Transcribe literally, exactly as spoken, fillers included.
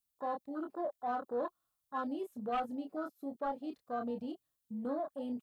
कपुरको अर्को Anis बज्मीको superhit comedy no entry